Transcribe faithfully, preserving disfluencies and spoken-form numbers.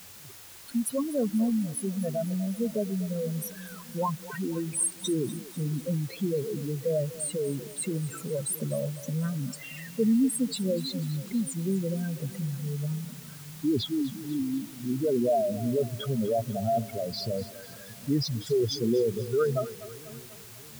It's one of those moments, isn't it? I mean, everybody knows what police do in, in theory. You're there to, to enforce the law of the land. But in this situation like this, you really are the thing you want. Yes, we, we, we really are. We work between the rock and a hard place. So, yes, enforce the law, but very much